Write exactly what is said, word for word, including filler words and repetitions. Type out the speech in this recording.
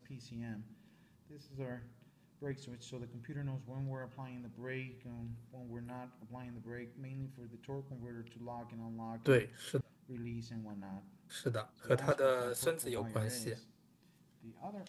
P C M. This is our brake switch, so the computer knows when we're applying the brake, um, when we're not applying the brake, mainly for the torque converter to lock and unlock. 对，是的。Release and whatnot. 是的，和它的身子有关系。The other